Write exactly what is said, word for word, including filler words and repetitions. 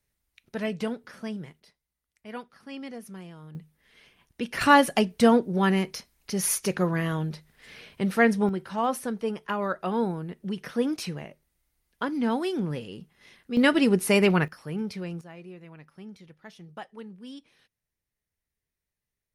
but I don't claim it. I don't claim it as my own because I don't want it to stick around. And friends, when we call something our own, we cling to it unknowingly. I mean, nobody would say they want to cling to anxiety or they want to cling to depression, but when we